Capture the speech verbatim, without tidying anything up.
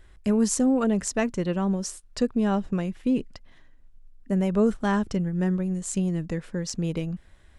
It was so unexpected it almost took me off my feet. Then they both laughed in remembering the scene of their first meeting.